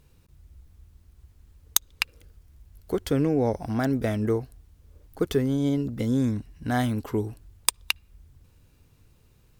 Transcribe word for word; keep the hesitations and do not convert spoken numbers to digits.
Cotonou wɔ ɔman bɛn do? Cotonou yɛ Benin na ahenkuro.